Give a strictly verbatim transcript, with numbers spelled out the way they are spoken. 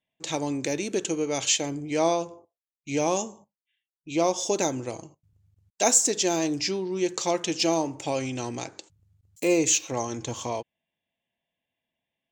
توانگری به تو ببخشم یا یا یا خودم را. دست جنگجو روی کارت جام پایین آمد. عشق را انتخاب.